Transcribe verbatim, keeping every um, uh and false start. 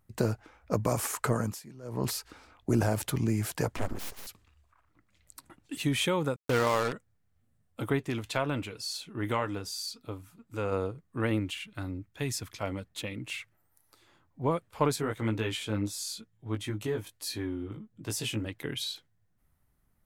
the above currency levels will have to leave their premises. You show that there are a great deal of challenges, regardless of the range and pace of climate change. What policy recommendations would you give to decision makers?